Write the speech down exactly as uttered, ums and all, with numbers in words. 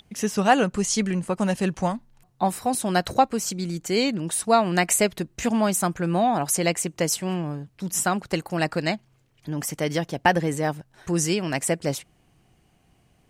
successorale possible une fois qu'on a fait le point ? En France, on a trois possibilités. Donc, soit on accepte purement et simplement. Alors, c'est l'acceptation euh, toute simple, telle qu'on la connaît. Donc, c'est-à-dire qu'il n'y a pas de réserve posée. On accepte la suite.